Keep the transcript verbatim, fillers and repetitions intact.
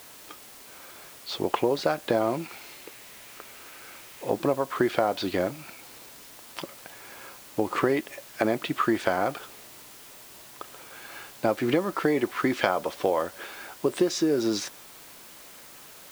So we'll close that down, open up our prefabs again. We'll create an empty prefab. Now if you've never created a prefab before, what this is is